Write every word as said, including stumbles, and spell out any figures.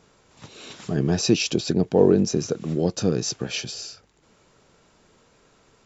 my message to Singaporeans is that water is precious